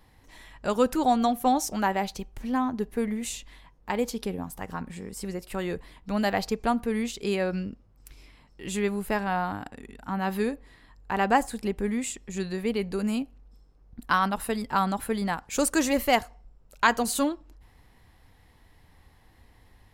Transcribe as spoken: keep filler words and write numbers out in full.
Retour en enfance, on avait acheté plein de peluches. Allez checker le Instagram je, si vous êtes curieux. Mais on avait acheté plein de peluches et euh, je vais vous faire un, un aveu. À la base, toutes les peluches, je devais les donner à un, orpheli- à un orphelinat. Chose que je vais faire. Attention,